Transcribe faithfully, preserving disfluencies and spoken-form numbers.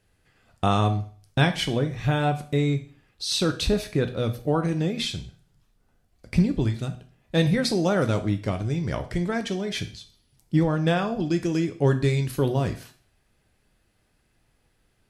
um, actually have a certificate of ordination. Can you believe that? And here's a letter that we got in the email. Congratulations. You are now legally ordained for life.